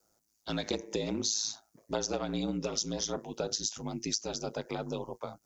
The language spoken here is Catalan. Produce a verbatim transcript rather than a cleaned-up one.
En aquest temps, va esdevenir un dels més reputats instrumentistes de teclat d'Europa.